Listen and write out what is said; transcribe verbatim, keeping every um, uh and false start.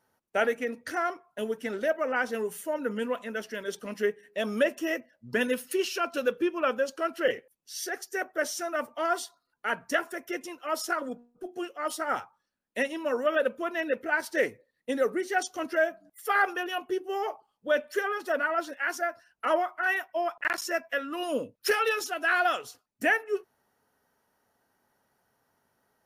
that it can come and we can liberalize and reform the mineral industry in this country and make it beneficial to the people of this country. sixty percent of us are defecating outside, we're pooping outside. And in Monrovia, they're putting in the plastic. In the richest country, five million people with trillions of dollars in assets. Our iron ore asset alone, trillions of dollars. Then you